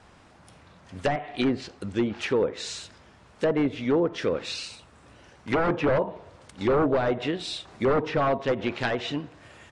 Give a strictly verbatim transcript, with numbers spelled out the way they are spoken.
That is the choice. That is your choice. Your job, your wages, your child's education,